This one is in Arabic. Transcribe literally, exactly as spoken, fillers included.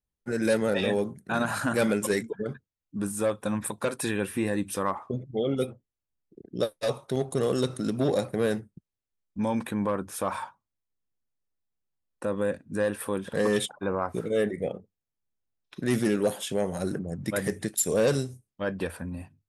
اللي اللي ايه هو انا جمل زي الجمل. بالظبط، انا مفكرتش غير فيها دي بصراحة. كنت بقول لك، لا كنت ممكن اقول لك لبوقة كمان. ممكن برضه صح. طب زي الفل، خش ايش على اللي بعده. سؤالي بقى؟ ليفل الوحش بقى يا معلم، هديك ود حتة سؤال. ودي يا فنان.